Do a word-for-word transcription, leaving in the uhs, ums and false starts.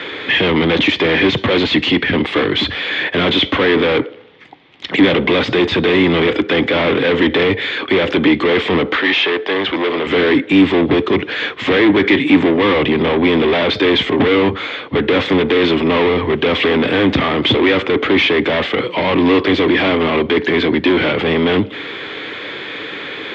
him and that you stay in his presence, you keep him first. And I just pray that you had a blessed day today. You know, you have to thank God every day. We have to be grateful and appreciate things. We live in a very evil, wicked, very wicked, evil world. You know, we in the last days for real. We're definitely in the days of Noah. We're definitely in the end time. So we have to appreciate God for all the little things that we have and all the big things that we do have. Amen.